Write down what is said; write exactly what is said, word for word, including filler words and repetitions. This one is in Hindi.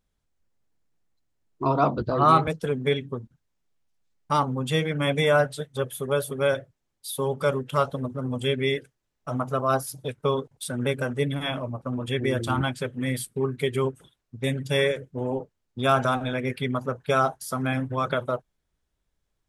और आप हाँ बताइए। मित्र बिल्कुल। हाँ मुझे भी, मैं भी आज जब सुबह सुबह सोकर उठा तो मतलब मुझे भी अ, मतलब आज एक तो संडे का दिन है, और मतलब मुझे भी हम्म। अचानक से अपने स्कूल के जो दिन थे वो याद आने लगे कि मतलब क्या समय हुआ करता